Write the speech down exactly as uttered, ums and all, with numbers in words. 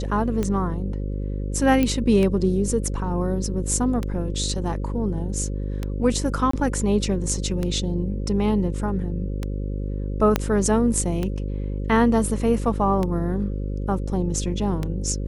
swept out of his mind, so that he should be able to use its powers with some approach to that coolness which the complex nature of the situation demanded from him, both for his own sake and as the faithful follower of plain Mister Jones.